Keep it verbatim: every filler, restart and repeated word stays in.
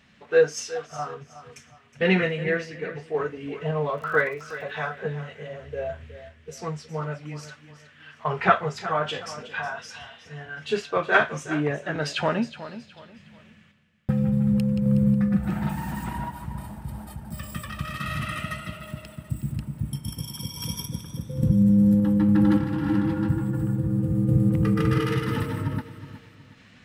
this um, many, many years ago before the analog craze had happened, and uh, this one's one I've used on countless projects in the past. And just above that is the uh, M S twenty.